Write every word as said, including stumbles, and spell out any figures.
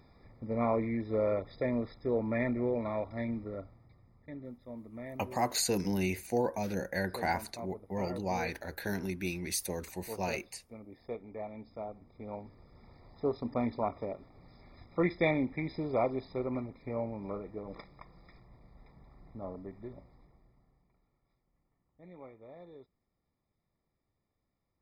And then I'll use a stainless steel mandrel, and I'll hang the pendants on the mandrel. Approximately four other aircraft w- worldwide are currently being restored for flight. It's going to be sitting down inside the kiln. So some things like that. Freestanding pieces, I just set them in the kiln and let it go. Not a big deal. Anyway, that is...